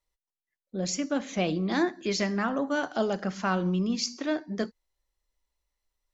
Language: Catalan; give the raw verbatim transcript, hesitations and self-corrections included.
La seva feina és anàloga a la que fa el ministre d'Economia.